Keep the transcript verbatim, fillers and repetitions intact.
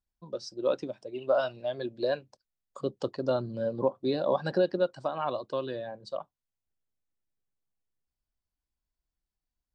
بس دلوقتي محتاجين بقى نعمل بلان، خطة كده ن- نروح بيها. او احنا كده كده اتفقنا على ايطاليا يعني، صح؟